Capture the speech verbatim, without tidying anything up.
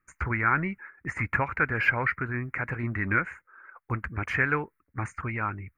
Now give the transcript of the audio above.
Mastroianni ist die Tochter der Schauspielerin Catherine Deneuve und Marcello Mastroianni.